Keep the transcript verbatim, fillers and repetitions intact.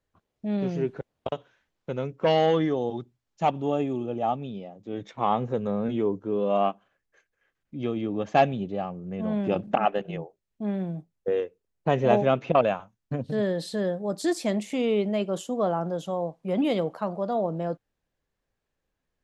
就是嗯可可能高有差不多有个两米，就是长可能有个有有个三米这样子那种比较嗯大的牛，嗯，对，看起来非我常漂亮。是是，我之前去那个苏格兰的时候，远远有看过，但我没有